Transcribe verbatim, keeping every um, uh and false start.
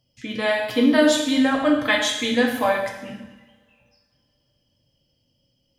Spiele, Kinderspiele und Brettspiele folgten.